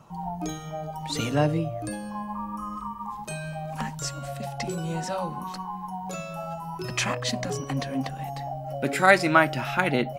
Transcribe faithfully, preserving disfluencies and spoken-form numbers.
C'est la vie. Maxim, fifteen years old. Attraction doesn't enter into it. But tries he might to hide it,